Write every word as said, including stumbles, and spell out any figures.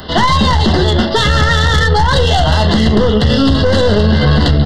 Hey, little time, oh yeah. I knew a little girl